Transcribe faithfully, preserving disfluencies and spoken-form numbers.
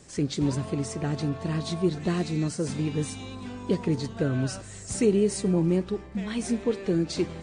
Sentimos a felicidade entrar de verdade em nossas vidas e acreditamos ser esse o momento mais importante